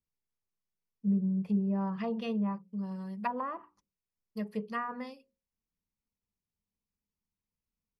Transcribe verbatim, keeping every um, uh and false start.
Mình thì ờ, hay nghe nhạc ờ, ballad, nhạc Việt Nam ấy.